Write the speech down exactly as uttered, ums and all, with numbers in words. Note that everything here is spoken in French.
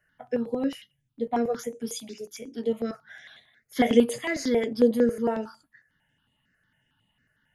heureux de ne pas avoir cette possibilité, de devoir faire les trajets, de devoir